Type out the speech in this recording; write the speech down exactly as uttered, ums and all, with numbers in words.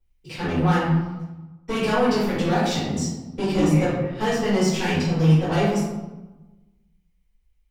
becoming one, they go in different directions because the husband is trying to lead, the wife is